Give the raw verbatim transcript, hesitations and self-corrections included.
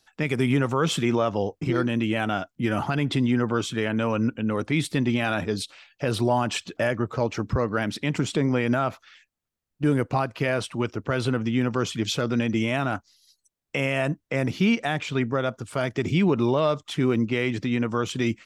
I think at the university level here mm-hmm. in Indiana, you know, Huntington University, I know in, in Northeast Indiana has has launched agriculture programs. Interestingly enough, doing a podcast with the president of the University of Southern Indiana, and and he actually brought up the fact that he would love to engage the university